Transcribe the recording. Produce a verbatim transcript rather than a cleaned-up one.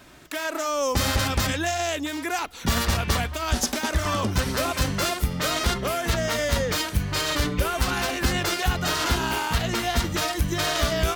Ленинград, эф тэ пэ точка ру.